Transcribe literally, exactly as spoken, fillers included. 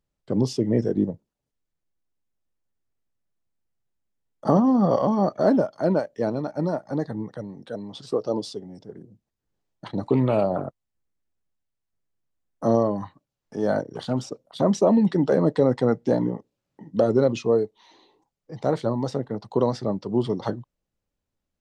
كان نص جنيه تقريبا. اه اه انا انا يعني انا انا انا كان كان كان مصروفي وقتها نص جنيه تقريبا. احنا كنا اه يعني خمسة خمسة آه، ممكن دايما كانت كانت يعني بعدنا بشوية. انت عارف لما مثلا كانت الكورة مثلا تبوظ ولا حاجة،